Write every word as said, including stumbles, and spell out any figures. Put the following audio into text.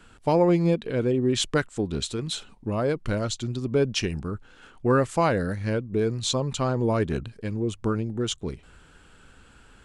Following it at a respectful distance, Raya passed into the bedchamber, where a fire had been some time lighted and was burning briskly.